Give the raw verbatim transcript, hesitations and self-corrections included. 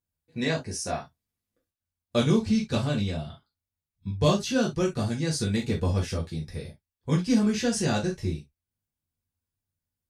नया किस्सा। अनोखी कहानियां। बादशाह अकबर कहानियां सुनने के बहुत शौकीन थे। उनकी हमेशा से आदत थी